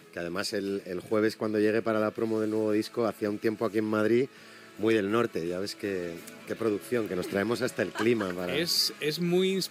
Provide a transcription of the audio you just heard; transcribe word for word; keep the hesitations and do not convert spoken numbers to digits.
que además el, el jueves cuando llegué para la promo del nuevo disco hacía un tiempo aquí en Madrid muy del norte, ya ves qué, qué producción, que nos traemos hasta el clima. Para... Es, es muy